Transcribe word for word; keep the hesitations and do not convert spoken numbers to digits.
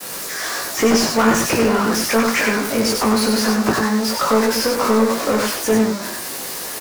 This vascular structure is also sometimes called circle of Zen.